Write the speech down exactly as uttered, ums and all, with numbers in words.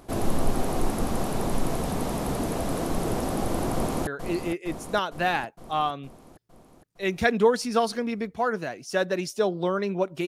It, it, it's not that. Um, and Ken Dorsey's also going to be a big part of that. He said that he's still learning what game